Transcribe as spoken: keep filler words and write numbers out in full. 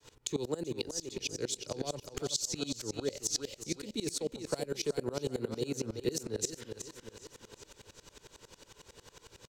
to a lending institution. There's a lot of perceived risk. You could be a sole proprietorship and running an amazing business,